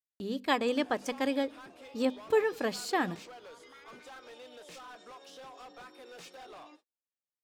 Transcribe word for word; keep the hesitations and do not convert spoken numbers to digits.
ഈ കടയിലെ പച്ചക്കറികൾ എപ്പോഴും ഫ്രഷ് ആണ്.